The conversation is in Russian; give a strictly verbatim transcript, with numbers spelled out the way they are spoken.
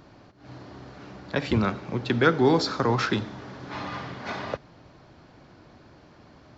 афина у тебя голос хороший